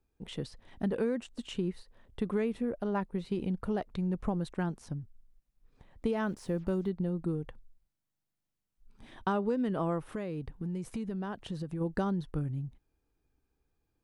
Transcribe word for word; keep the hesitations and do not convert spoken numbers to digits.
anxious and urged the chiefs to greater alacrity in collecting the promised ransom. The answer boded no good. "Our women are afraid when they see the matches of your guns burning.